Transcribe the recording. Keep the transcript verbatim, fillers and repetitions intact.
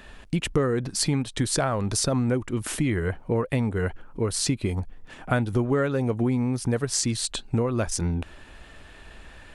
Each bird seemed to sound some note of fear, or anger, or seeking, and the whirling of wings never ceased nor lessened.